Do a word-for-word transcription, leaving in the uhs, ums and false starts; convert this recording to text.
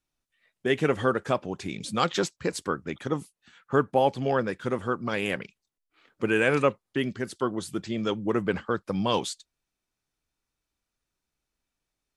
they could have hurt a couple of teams, not just Pittsburgh. They could have hurt Baltimore and they could have hurt Miami, but it ended up being Pittsburgh was the team that would have been hurt the most.